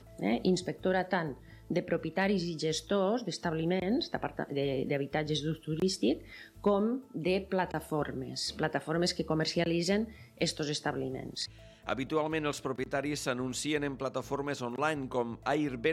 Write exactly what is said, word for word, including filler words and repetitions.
eh? inspectora tant de propietaris i gestors d'establiments, d'habitatges d'ús turístic, com de plataformes, plataformes que comercialitzen aquests establiments. Habitualment els propietaris s'anuncien en plataformes online com Airbnb